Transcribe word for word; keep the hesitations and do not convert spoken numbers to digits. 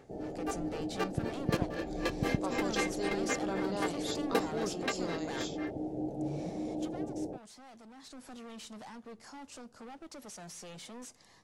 Get some Beijing from April. Похоже, ты не исправляешь, а хуже делаешь. Japan's exporter, the National Federation of Agricultural Cooperative Associations,